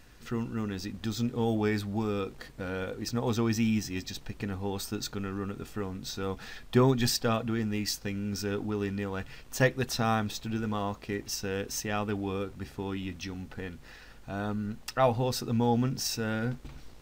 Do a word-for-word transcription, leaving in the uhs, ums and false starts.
front runners, it doesn't always work. Uh, it's not always easy as just picking a horse that's going to run at the front. So don't just start doing these things uh, willy-nilly. Take the time, study the markets, uh, see how they work before you jump in. Um, our horse at the moment, uh,